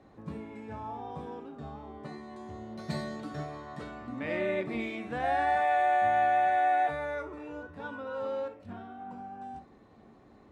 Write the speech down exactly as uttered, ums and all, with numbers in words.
me all along. Maybe there will come a time